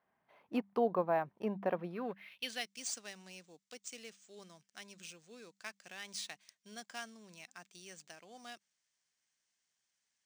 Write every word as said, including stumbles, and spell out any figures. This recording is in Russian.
итоговое интервью. И записываем мы его по телефону, а не вживую, как раньше, накануне отъезда Ромы